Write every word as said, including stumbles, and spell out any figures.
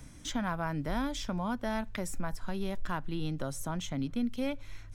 شنونده، شما در قسمت‌های قبلی این داستان شنیدین که